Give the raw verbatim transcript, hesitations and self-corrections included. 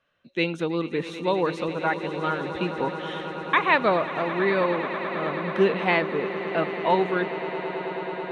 things a little bit slower so that I can learn people. I have a, a real um, good habit of over